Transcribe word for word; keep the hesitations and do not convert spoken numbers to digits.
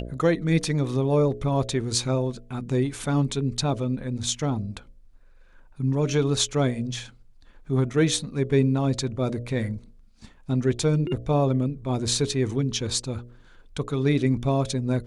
A great meeting of the loyal party was held at the Fountain Tavern in the Strand, and Roger Lestrange, who had recently been knighted by the King and returned to Parliament by the city of Winchester, took a leading part in their